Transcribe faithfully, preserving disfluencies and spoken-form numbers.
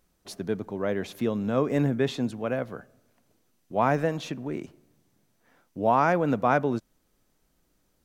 The biblical writers feel no inhibitions whatever. Why then should we? Why, when the Bible is